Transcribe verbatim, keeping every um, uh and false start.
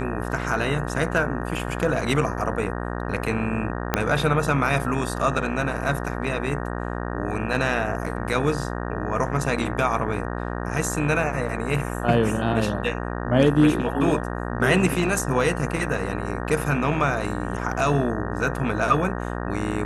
ومفتاح عليا، ساعتها مفيش مشكله اجيب العربيه. لكن ما يبقاش انا مثلا معايا فلوس اقدر ان انا افتح بيها بيت، وان انا اتجوز واروح مثلا اجيب بيها عربيه. احس ان انا يعني ايه ايوه لا مش ايوه، ما هي مش دي مبسوط. مع ان دي في ناس هوايتها كده، يعني كيفها ان هم يحققوا ذاتهم الاول